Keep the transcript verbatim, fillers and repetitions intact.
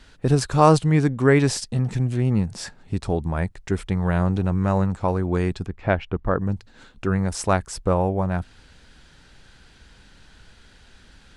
"It has caused me the greatest inconvenience," he told Mike, drifting round in a melancholy way to the cash department during a slack spell one afternoon.